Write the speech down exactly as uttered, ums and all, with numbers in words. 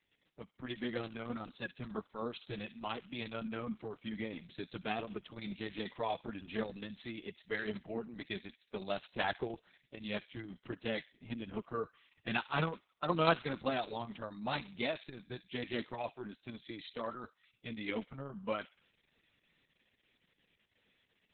a pretty big unknown on September first, and it might be an unknown for a few games. It's a battle between J J Crawford and Gerald Mincey. It's very important because it's the left tackle, and you have to protect Hendon Hooker. And I don't, I don't know how it's going to play out long term. My guess is that J J Crawford is Tennessee's starter in the opener, but